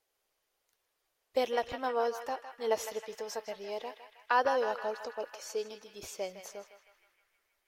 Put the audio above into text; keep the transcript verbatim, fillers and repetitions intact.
Per la prima volta nella strepitosa carriera, Ada aveva colto qualche segno di dissenso.